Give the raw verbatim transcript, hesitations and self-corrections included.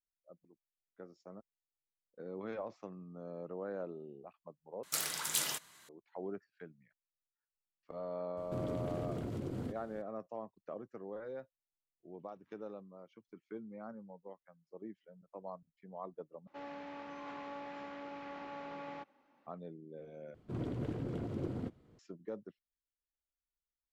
قبله كذا سنة، آه، وهي أصلا آه، رواية لأحمد مراد وتحولت لفيلم يعني. ف يعني أنا طبعا كنت قريت الرواية، وبعد كده لما شفت الفيلم يعني الموضوع كان ظريف، لأن طبعا في معالجة درامية عن ال بس بجد